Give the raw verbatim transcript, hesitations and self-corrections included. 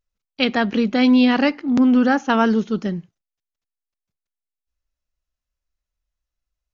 Eta britainiarrek mundura zabaldu zuten.